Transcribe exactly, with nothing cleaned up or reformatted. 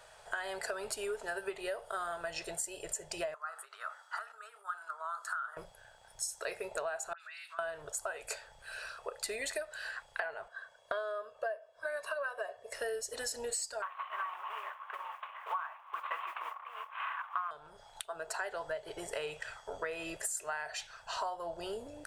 I am coming to you with another video. Um, as you can see, it's a D I Y video. I haven't made one in a long time. It's, I think the last time I made one was like, what, two years ago? I don't know. Um, but we're going to talk about that because it is a new start. And I am here with the new D I Y, which as you can see um, on the title, that it is a rave slash Halloween